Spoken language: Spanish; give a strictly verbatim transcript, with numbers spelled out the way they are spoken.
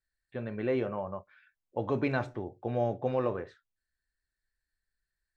de Milei o no, no. ¿O qué opinas tú? ¿Cómo, cómo lo ves?